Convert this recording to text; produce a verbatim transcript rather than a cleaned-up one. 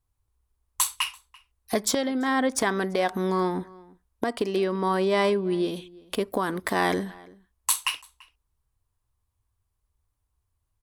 Acoli maro camo dek ngo ma kiliyo moo ya i wiye ki kwon kal.